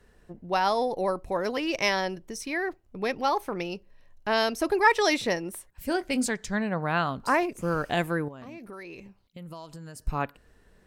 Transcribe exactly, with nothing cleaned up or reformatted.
well or poorly, and this year went well for me. Um, so congratulations. I feel like things are turning around I, for everyone. I agree. Involved in this podcast.